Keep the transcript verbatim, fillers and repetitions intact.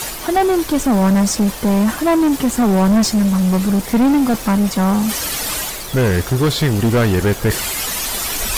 하나님께서 원하실 때 하나님께서 원하시는 방법으로 드리는 것 말이죠. 네, 그것이 우리가 예배 때